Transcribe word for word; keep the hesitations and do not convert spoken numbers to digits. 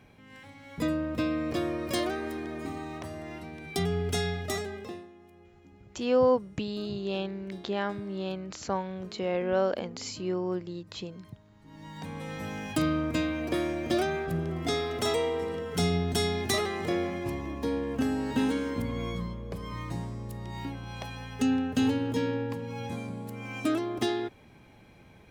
Teo Bee Yen, Giam Yean Song Gerald and Siow Lee Chin.